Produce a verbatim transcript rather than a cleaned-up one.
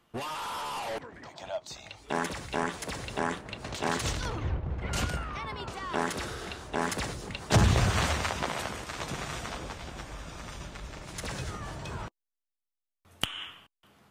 Wow! Pick it up, team. Enemy down!